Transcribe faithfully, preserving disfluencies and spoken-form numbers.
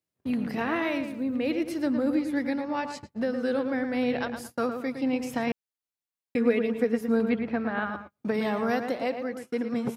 You guys, we made it to the movies. We're gonna watch The Little Mermaid. I'm so freaking excited. We're waiting for this movie to come out. But yeah, we're at the Edward Cinemas.